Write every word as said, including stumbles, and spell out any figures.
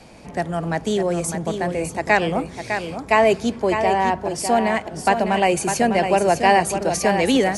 normativo y es importante destacarlo. Cada equipo y cada persona va a tomar la decisión de acuerdo a cada situación de vida.